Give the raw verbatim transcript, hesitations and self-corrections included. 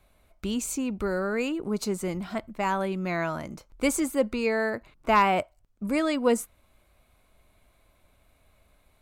B C Brewery, which is in Hunt Valley, Maryland. This is the beer that really was